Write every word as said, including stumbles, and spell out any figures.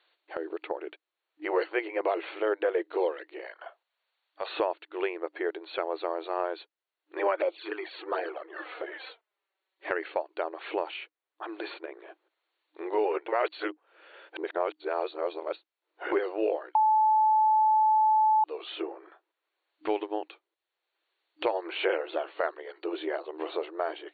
Harry retorted. You were thinking about Fleur Delacour again. A soft gleam appeared in Salazar's eyes. You had that silly smile on your face. Harry fought down a flush. I'm listening. Good. We have warned those soon. Voldemort? Tom shares that family enthusiasm for such magic.